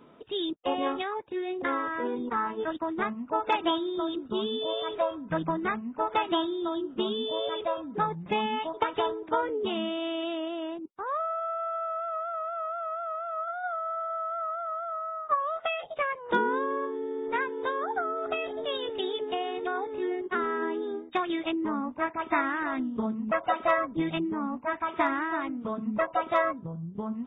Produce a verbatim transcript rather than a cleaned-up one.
Tôi còn nắng của cái đây gì Tôi còn nắng của cái đây gì Một thế ta chẳng có nhìn Ô bên chẳng có Chẳng có ô bên đi tìm để có thương ai Cho như em nổ qua cái sàn Buồn qua cái sàn Như em nổ qua cái sàn Buồn qua cái sàn Buồn buồn